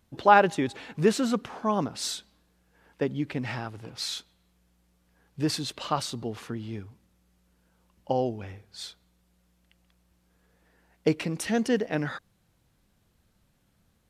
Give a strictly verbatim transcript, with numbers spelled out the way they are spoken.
platitudes. This is a promise that you can have this. This is possible for you. Always. A contented and